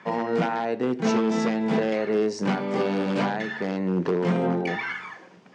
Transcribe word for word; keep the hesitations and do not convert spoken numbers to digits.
Don't lie to chase and there is nothing I can do.